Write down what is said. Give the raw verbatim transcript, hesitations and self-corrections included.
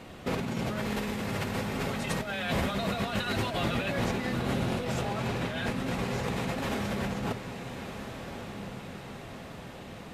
Which is where I've got that right down the bottom of it.